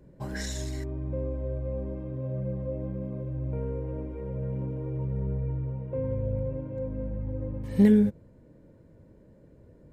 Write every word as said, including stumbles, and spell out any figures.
Nimm